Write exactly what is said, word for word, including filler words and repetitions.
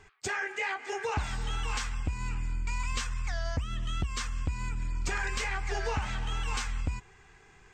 Turn down for what? Turn down for what?